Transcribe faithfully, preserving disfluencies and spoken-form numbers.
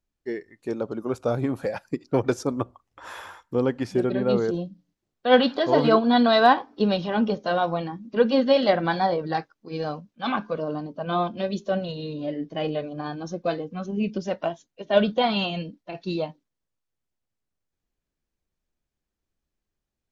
que, que la película estaba bien fea y por eso no, no la Yo quisieron creo ir a que ver. sí. Pero ahorita salió Obvio, una nueva y me dijeron que estaba buena. Creo que es de la hermana de Black Widow. No me acuerdo, la neta. No, no he visto ni el tráiler ni nada. No sé cuál es. No sé si tú sepas. Está ahorita en taquilla.